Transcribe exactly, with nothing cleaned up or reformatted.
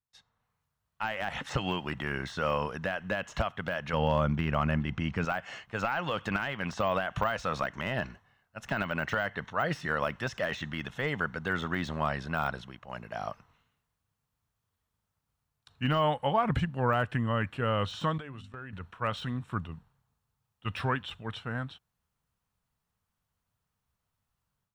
I absolutely do. So that that's tough to bet Joel Embiid on M V P because I because I looked and I even saw that price. I was like, man, that's kind of an attractive price here. Like this guy should be the favorite, but there's a reason why he's not, as we pointed out. You know, a lot of people are acting like uh, Sunday was very depressing for the Detroit sports fans.